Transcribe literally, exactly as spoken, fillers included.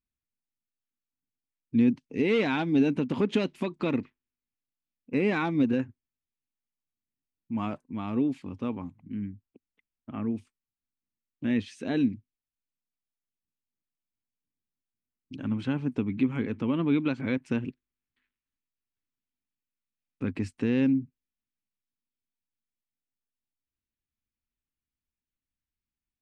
نيوت... ايه يا عم ده، انت بتاخدش وقت تفكر؟ ايه يا عم ده؟ مع... معروفة طبعا. امم معروف. ماشي اسألني. انا مش عارف انت بتجيب حاجة، طب انا بجيب لك حاجات سهلة. باكستان.